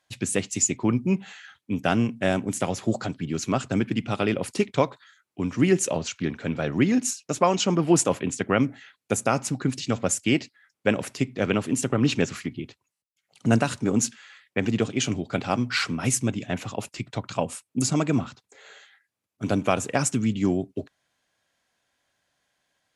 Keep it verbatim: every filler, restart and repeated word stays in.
bis sechzig Sekunden und dann äh, uns daraus Hochkant-Videos macht, damit wir die parallel auf TikTok und Reels ausspielen können, weil Reels, das war uns schon bewusst auf Instagram, dass da zukünftig noch was geht, wenn auf, TikTok, äh, wenn auf Instagram nicht mehr so viel geht. Und dann dachten wir uns, wenn wir die doch eh schon hochkant haben, schmeißen wir die einfach auf TikTok drauf. Und das haben wir gemacht. Und dann war das erste Video, okay,